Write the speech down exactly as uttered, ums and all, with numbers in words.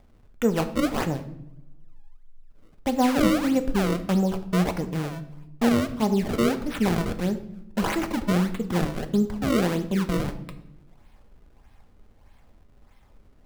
Direction. The violence reappeared almost instantly, and, having saved his master, assisted him to gather imperially in bed.